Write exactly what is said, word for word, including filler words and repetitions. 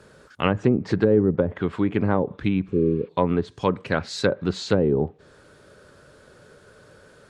And I think today, Rebecca, if we can help people on this podcast set the sail,